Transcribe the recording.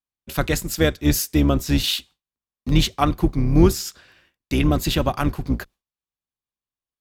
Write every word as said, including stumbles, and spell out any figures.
vergessenswert ist, den man sich nicht angucken muss, den man sich aber angucken kann.